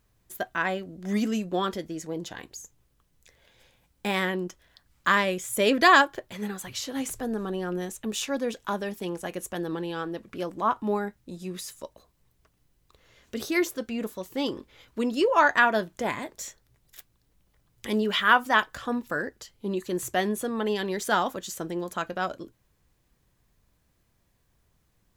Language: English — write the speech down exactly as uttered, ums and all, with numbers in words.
that I really wanted these wind chimes. And I saved up, and then I was like, should I spend the money on this? I'm sure there's other things I could spend the money on that would be a lot more useful. But here's the beautiful thing. When you are out of debt and you have that comfort and you can spend some money on yourself, which is something we'll talk about